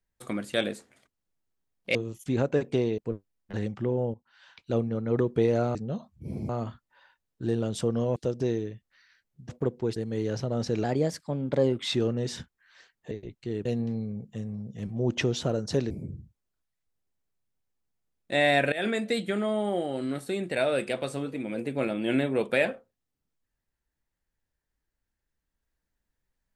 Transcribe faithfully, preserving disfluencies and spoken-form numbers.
comerciales. Eh, Pues fíjate que, por ejemplo, la Unión Europea, ¿no? Ah, le lanzó notas de, de propuestas de medidas arancelarias Varias con reducciones eh, que en, en, en muchos aranceles. eh, realmente yo no, no estoy enterado de qué ha pasado últimamente con la Unión Europea.